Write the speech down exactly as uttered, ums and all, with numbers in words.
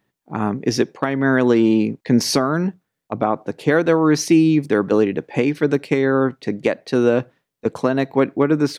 Um, is it primarily concern about the care they will receive, their ability to pay for the care, to get to the, the clinic? What what are the